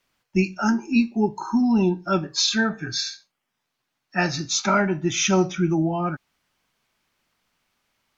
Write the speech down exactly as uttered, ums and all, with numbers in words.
the unequal cooling of its surface as it started to show through the water.